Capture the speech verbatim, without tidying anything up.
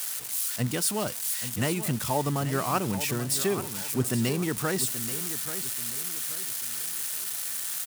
And guess what? And guess now you what? can call them on now your auto insurance too, with the Name Your Price.